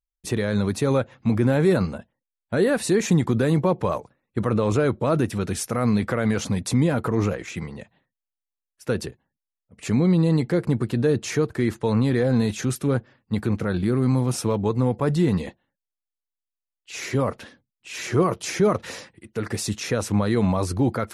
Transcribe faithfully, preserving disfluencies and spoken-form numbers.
материального тела мгновенно, а я все еще никуда не попал и продолжаю падать в этой странной кромешной тьме, окружающей меня. Кстати, а почему меня никак не покидает четкое и вполне реальное чувство неконтролируемого свободного падения? Черт, черт, черт! И только сейчас в моем мозгу, как